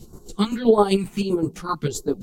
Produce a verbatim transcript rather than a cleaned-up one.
underlying theme and purpose that